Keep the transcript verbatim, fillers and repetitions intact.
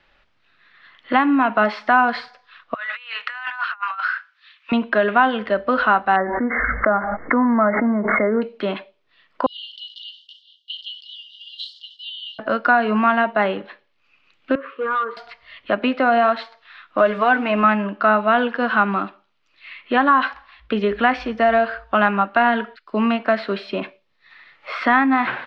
Lämmäpast taost ol viil tõõnõ hamah, minkõl valgõ põha pääl pühka tummasinise juti. Õga jumalapäiv. Põhjaost ja pidojaost ol vormimann ka valgõ hama. Jalah pidi klassitarõh olema pääl kummiga sussi. Sääne